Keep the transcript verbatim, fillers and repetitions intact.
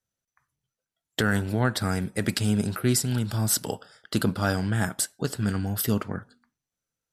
During wartime, it became increasingly possible to compile maps with minimal fieldwork.